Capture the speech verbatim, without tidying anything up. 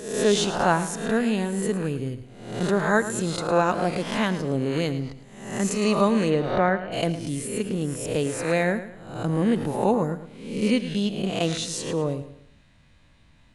So she clasped her hands and waited, and her heart seemed to go out like a candle in the wind, and to leave only a dark, empty, sickening space where, a moment before, it had beat in anxious joy.